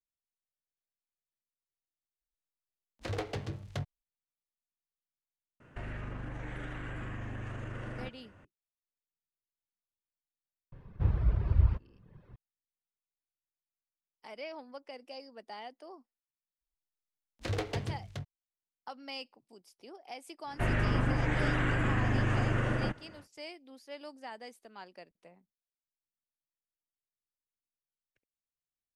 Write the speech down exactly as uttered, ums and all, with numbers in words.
घड़ी अरे होमवर्क करके आई बताया तो। अच्छा अब मैं एक पूछती हूँ, ऐसी कौन सी चीज है जो तुम्हारी है लेकिन उससे दूसरे लोग ज्यादा इस्तेमाल करते हैं?